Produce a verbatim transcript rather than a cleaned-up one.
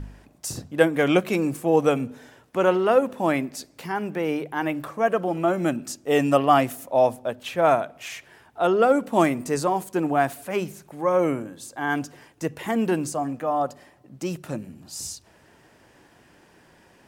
You don't go looking for them, but a low point can be an incredible moment in the life of a church. A low point is often where faith grows and dependence on God deepens.